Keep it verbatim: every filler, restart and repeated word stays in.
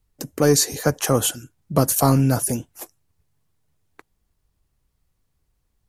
the place he had chosen, but found nothing.